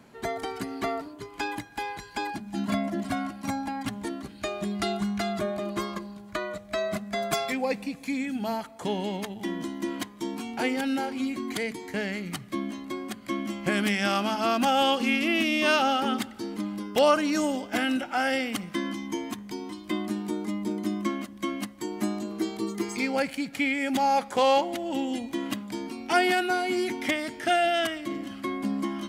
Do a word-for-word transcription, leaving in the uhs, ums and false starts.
Waikiki mako ayana I keke he me ama ama ia for you and I. I Waikiki mako ayana I keke